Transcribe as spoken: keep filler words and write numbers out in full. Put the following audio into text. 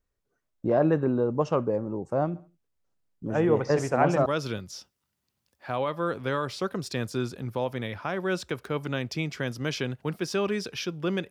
يقلد اللي البشر بيعملوه، فاهم؟ مش ايوه بس بيحس بيتعلم مثلا residents. However, there are circumstances involving a high risk of COVID nineteen transmission when facilities should limit